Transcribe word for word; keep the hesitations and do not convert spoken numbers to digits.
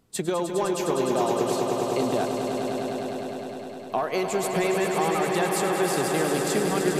to go one trillion dollars in debt. Our interest payment on our debt service is nearly two hundred